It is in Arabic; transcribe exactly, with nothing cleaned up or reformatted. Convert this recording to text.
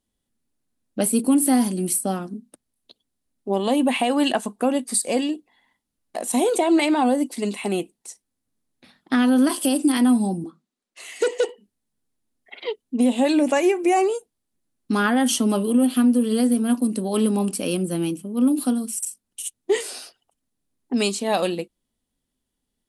بس يكون سهل مش صعب. والله بحاول افكرك في سؤال. صحيح انت عامله ايه مع ولادك في الامتحانات؟ على الله حكايتنا انا وهما. بيحلوا طيب يعني؟ ما اعرفش، هما بيقولوا الحمد لله زي ما انا كنت بقول لمامتي ايام زمان، فبقول لهم خلاص. ماشي هقولك.